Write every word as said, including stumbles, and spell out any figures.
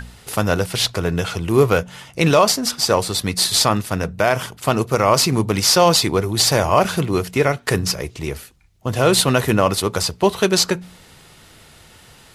van hulle verskillende gelowe. En laasens gesels ons met Susan van der Berg van Operasie Mobilisasie oor hoe sy haar geloof deur haar kuns uitleef. Onthou, Sondagjoernaal is ook as 'n potgooi beskik